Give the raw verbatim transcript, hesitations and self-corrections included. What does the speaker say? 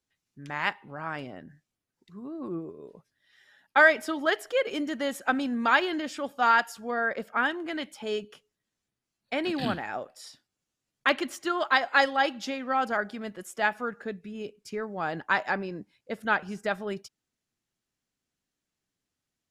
Matt Ryan. Ooh. All right, so let's get into this. I mean, my initial thoughts were, if I'm going to take anyone out, I could still, I, I like J-Rod's argument that Stafford could be tier one. I, I mean, if not, he's definitely t-